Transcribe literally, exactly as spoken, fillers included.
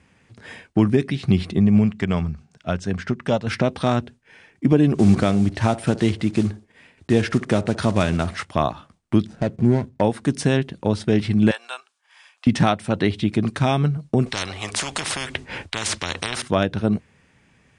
wohl wirklich nicht in den Mund genommen, als er im Stuttgarter Stadtrat über den Umgang mit Tatverdächtigen der Stuttgarter Krawallnacht sprach. Lutz hat nur aufgezählt, aus welchen Ländern die Tatverdächtigen kamen und dann hinzugefügt, dass bei elf weiteren